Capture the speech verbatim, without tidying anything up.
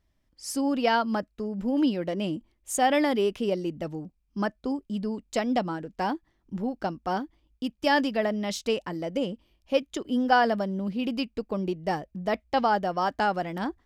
ಸೂರ್ಯ ಮತ್ತು ಭೂಮಿಯೊಡನೆ ಸರಳ ರೇಖೆಯಲ್ಲಿದ್ದವು ಮತ್ತು ಇದು ಚಂಡಮಾರುತ, ಭೂಕಂಪ ಇತ್ಯಾದಿಗಳನ್ನಷ್ಟೇ ಅಲ್ಲದೆ ಹೆಚ್ಚು ಇಂಗಾಲವನ್ನು ಹಿಡಿದಿಟ್ಟುಕೊಂಡಿದ್ದ ದಟ್ಟವಾದ ವಾತಾವರಣ